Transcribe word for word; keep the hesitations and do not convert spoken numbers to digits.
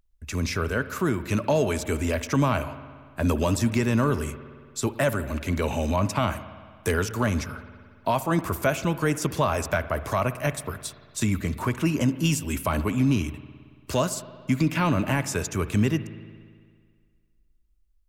to ensure their crew can always go the extra mile, and the ones who get in early so everyone can go home on time. There's Grainger, offering professional-grade supplies backed by product experts so you can quickly and easily find what you need. Plus, you can count on access to a committed...